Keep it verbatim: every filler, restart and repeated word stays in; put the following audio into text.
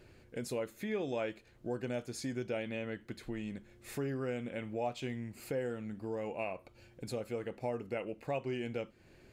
And so I feel like we're going to have to see the dynamic between Frieren and watching Farn grow up. And so I feel like a part of that will probably end up